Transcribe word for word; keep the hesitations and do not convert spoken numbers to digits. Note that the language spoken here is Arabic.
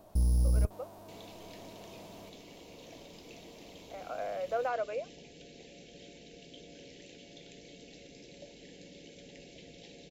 في أوروبا. دولة عربية.